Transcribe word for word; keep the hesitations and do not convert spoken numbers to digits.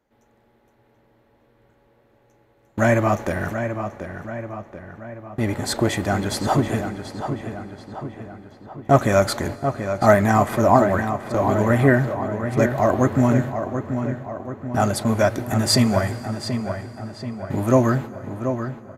Right about there, right about there, right about there, right about there. Maybe you can squish it down just a little bit. Okay, looks good. Okay, all right, now for the artwork. So we go right here, select artwork one, artwork one, artwork one. Now let's move that in the same way, in the same way, in the same way. Move it over, move it over.